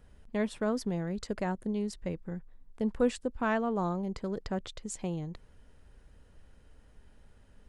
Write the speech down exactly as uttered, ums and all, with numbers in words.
Nurse Rosemary took out the newspaper, then pushed the pile along until it touched his hand.